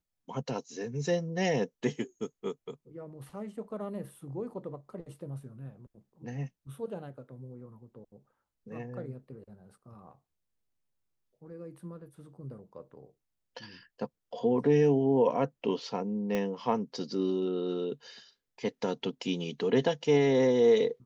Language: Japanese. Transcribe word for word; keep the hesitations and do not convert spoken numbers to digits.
また全然ねっていう いや、もう最初からね、すごいことばっかりしてますよね。もうね、嘘じゃないかと思うようなことばっかりね。やってるじゃないですか。これがいつまで続くんだろうかという。だこれをあとさんねんはん続けたときにどれだけ